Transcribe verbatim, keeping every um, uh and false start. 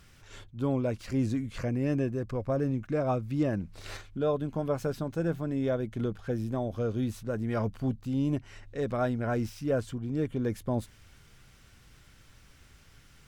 dont la crise ukrainienne et des pourparlers nucléaires à Vienne. Lors d'une conversation téléphonique avec le président russe Vladimir Poutine, Ebrahim Raïssi a souligné que l'expansion